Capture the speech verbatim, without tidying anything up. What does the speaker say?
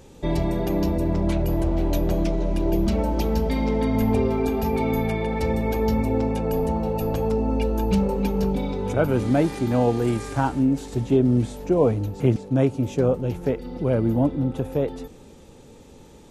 Trevor's making all these patterns to Jim's drawings. He's making sure they fit where we want them to fit.